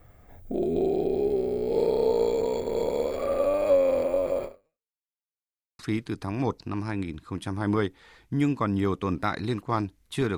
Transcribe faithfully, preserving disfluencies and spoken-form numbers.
Phí từ tháng một năm hai nghìn không trăm hai mươi, nhưng còn nhiều tồn tại liên quan chưa được